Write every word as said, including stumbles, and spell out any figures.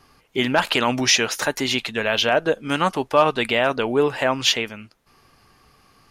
Il marquait l'embouchure stratégique de la Jade menant au port de guerre de Wilhelmshaven.